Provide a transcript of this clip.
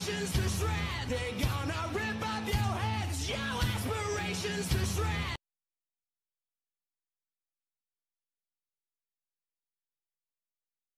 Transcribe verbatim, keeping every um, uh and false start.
Just to shred, they're gonna rip up your heads, your aspirations to shred.